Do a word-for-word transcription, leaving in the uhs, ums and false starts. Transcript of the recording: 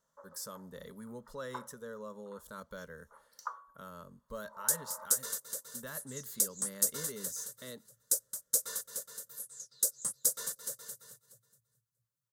someday. We will play to their level, if not better. Um, but I just I, that midfield, man, it is and.